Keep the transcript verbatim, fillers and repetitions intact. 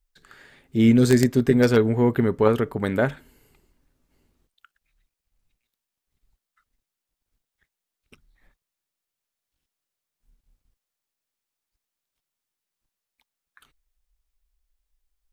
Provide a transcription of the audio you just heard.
Y no sé si tú tengas algún juego que me puedas recomendar.